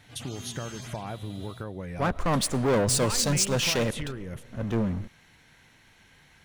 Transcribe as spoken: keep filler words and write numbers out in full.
We'll start at five and work our way up. Why prompts the will so senseless shaped a doing?